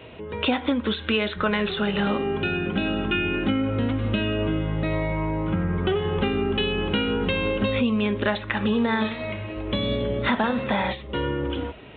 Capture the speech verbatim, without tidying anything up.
¿Qué hacen tus pies con el suelo? Si mientras caminas, avanzas